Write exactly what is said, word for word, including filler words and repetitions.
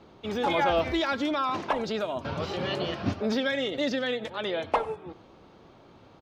你是什么车？D R G吗？那、啊、你们骑什么？我骑美女。你骑美女，你也骑美女，啊你们？